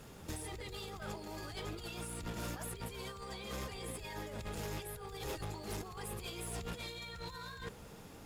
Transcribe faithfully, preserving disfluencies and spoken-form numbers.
Сердце мило, улыбнись, освети улыбкой землю, и с улыбкой пусть будет здесь.